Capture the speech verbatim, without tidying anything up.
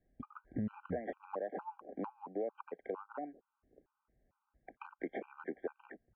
двадцать килограмм.